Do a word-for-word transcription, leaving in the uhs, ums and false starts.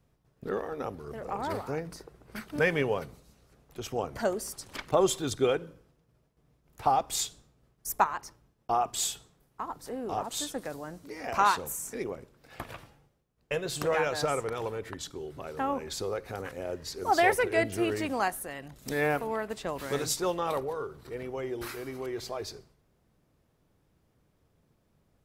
There are a number of there those, are aren't they? Mm-hmm. Name me one. Just one. Post. Post is good. Tops. Spot. Ops. Ops. Ooh, ops, ops is a good one. Yeah. Pots. So, anyway. And this is right outside this. of an elementary school, by the oh. way, so that kind of adds insult Well, there's a good injury. teaching lesson yeah. for the children. But it's still not a word, any way you, any way you slice it.